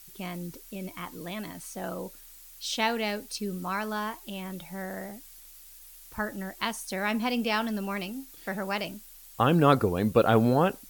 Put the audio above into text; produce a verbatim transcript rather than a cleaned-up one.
weekend in Atlanta. So shout out to Marla and her partner Esther. I'm heading down in the morning for her wedding. I'm not going, but I want